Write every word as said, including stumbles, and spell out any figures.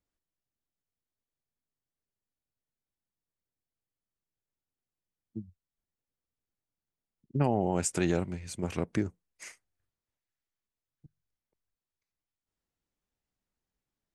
No, estrellarme es más rápido.